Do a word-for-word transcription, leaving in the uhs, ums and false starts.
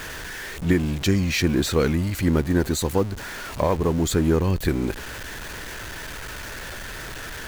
للجيش الإسرائيلي في مدينة صفد عبر مسيرات